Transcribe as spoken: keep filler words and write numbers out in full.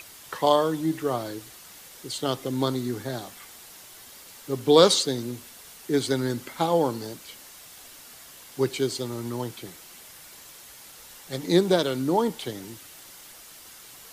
car you drive. It's not the money you have. The blessing is an empowerment, which is an anointing. And in that anointing,